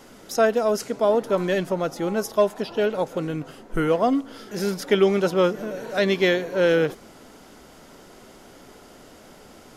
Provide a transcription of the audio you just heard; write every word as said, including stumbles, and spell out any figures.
Seite ausgebaut. Wir haben mehr Informationen jetzt draufgestellt, auch von den Hörern. Es ist uns gelungen, dass wir einige äh,